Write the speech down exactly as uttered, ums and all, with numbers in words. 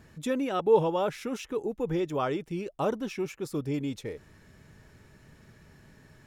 જેની આબોહવા શુષ્ક ઉપભેજવાળીથી અર્ધ શુષ્ક સુધીની છે.